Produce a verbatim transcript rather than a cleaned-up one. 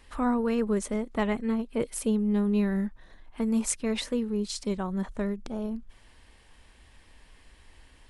Far away was it that at night it seemed no nearer, and they scarcely reached it on the third day.